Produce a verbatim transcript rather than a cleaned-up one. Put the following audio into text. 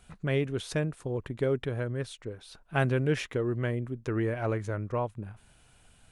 maid was sent for to go to her mistress, and Anushka remained with Daria Alexandrovna.